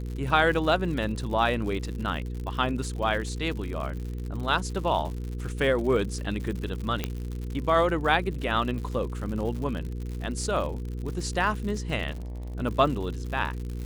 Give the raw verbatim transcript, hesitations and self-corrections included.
He hired eleven men to lie in wait at night, behind the squire's stable yard, and last of all, for fair woods and a good bit of money, he borrowed a ragged gown and cloak from an old woman, and so, with a staff in his hand and a bundle at his back,